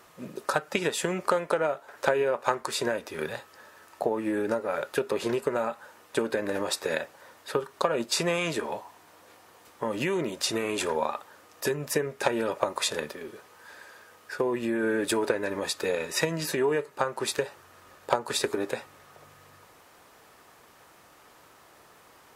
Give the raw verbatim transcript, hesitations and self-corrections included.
買ってきた瞬間からタイヤがパンクしないというね、こういうなんかちょっと皮肉な状態になりまして、それからいちねん以上、優にいちねん以上は全然タイヤがパンクしないという、そういう状態になりまして、先日ようやくパンクしてパンクしてくれて